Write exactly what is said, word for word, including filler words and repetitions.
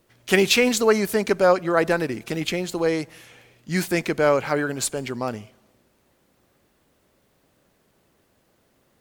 Can he change the way you think about your identity? Can he change the way you think about how you're going to spend your money?